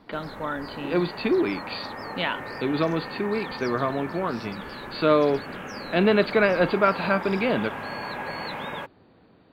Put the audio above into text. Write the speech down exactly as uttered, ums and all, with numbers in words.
on quarantine. It was two weeks. Yeah. It was almost two weeks they were home on quarantine. So, and then it's gonna, it's about to happen again. They're